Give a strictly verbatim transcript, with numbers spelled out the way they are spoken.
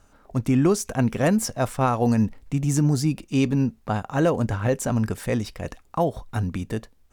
und die Lust an Grenzerfahrungen, die diese Musik eben bei aller unterhaltsamen Gefälligkeit auch anbietet,